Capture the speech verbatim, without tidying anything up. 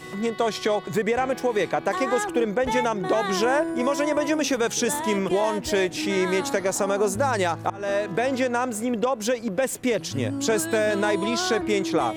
Wybieramy człowieka, takiego, z którym będzie nam dobrze i może nie będziemy się we wszystkim łączyć i mieć tego samego zdania, ale będzie nam z nim dobrze i bezpiecznie przez te najbliższe pięć lat.